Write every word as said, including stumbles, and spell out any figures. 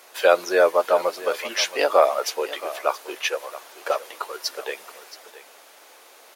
Fernseher war damals aber viel schwerer als heutige Flachbildschirme, gab Nicole zu bedenken.